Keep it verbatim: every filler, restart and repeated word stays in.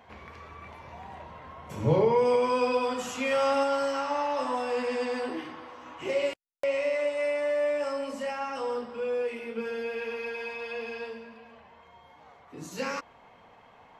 Put your hands out, baby, 'cause I